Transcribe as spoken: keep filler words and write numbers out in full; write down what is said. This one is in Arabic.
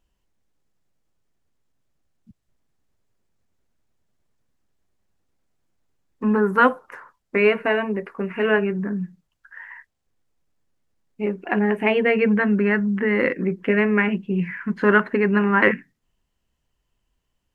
بالظبط. فهي فعلا بتكون حلوة جدا. طيب، انا سعيدة جدا بجد بالكلام معاكي. اتشرفت جدا بمعرفتك.